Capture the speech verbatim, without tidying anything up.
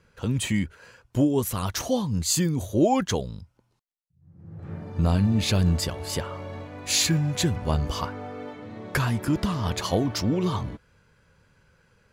城去播撒创新火种。南山脚下，深圳湾畔，改革大潮逐浪，